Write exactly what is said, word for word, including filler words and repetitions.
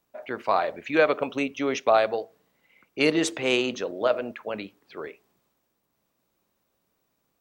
chapter five. If you have a complete Jewish Bible, it is page eleven twenty-three.